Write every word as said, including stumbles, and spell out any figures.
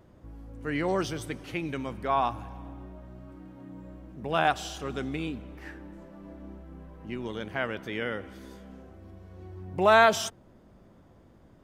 For yours is the kingdom of God. Blessed are the meek, you will inherit the earth. Blessed